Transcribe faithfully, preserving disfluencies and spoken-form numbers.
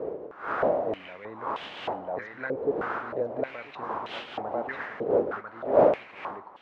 El labelo es blanco con brillante parche amarillo, amarillo y complejo.